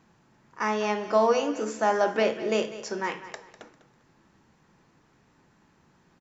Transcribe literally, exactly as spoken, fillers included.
I am going to celebrate late tonight